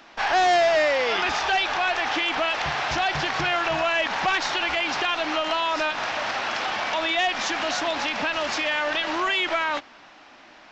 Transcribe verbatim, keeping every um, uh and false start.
Hey! A mistake by the keeper, tried to clear it away, bashed it against Adam Lallana on the edge of the Swansea penalty area, and it rebounds.